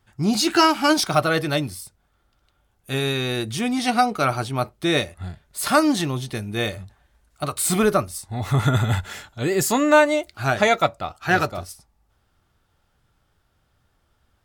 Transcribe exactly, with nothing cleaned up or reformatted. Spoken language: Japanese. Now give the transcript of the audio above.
にじかんはんしか働いてないんです。えー、じゅうにじはんから始まって、はい、さんじの時点であと潰れたんですえそんなに、はい、早かった早かったです。